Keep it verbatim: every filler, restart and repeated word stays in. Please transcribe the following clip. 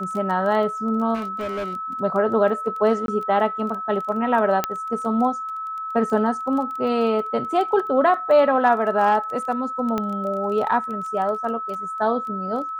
Ensenada es uno de los mejores lugares que puedes visitar aquí en Baja California. La verdad es que somos personas como que, te, sí hay cultura, pero la verdad estamos como muy afluenciados a lo que es Estados Unidos.